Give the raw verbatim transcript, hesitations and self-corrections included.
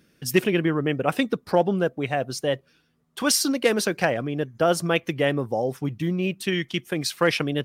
it's definitely going to be remembered. I think the problem that we have is that twists in the game is okay. I mean, it does make the game evolve. We do need to keep things fresh. I mean, it